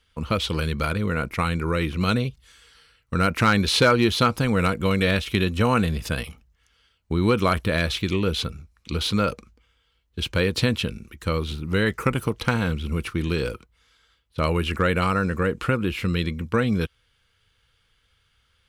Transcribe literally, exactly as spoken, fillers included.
Don't hustle anybody. We're not trying to raise money. We're not trying to sell you something. We're not going to ask you to join anything. We would like to ask you to listen. Listen up. Just pay attention, because it's very critical times in which we live. It's always a great honor and a great privilege for me to bring the